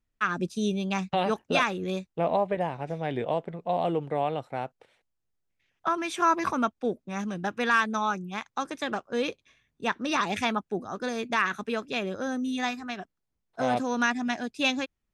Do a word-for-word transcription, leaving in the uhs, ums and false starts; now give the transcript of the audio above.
ด่าไปทีนึงไงฮะยกแล้วใหญ่เลยแล้วอ้อไปด่าเขาทำไมหรืออ้อเป็นอ้ออารมณ์ร้อนเหรอครับอ้อไม่ชอบให้คนมาปลุกไงเหมือนแบบเวลานอนอย่างเงี้ยอ้อก็จะแบบเอ้ยอยากไม่อยากให้ใครมาปลุกอ้อก็เลยด่าเขาไปยกใหญ่เลยเออมีอะไรทำไมแบบเออโทรครับมาทำไมเออเที่ยงค่อย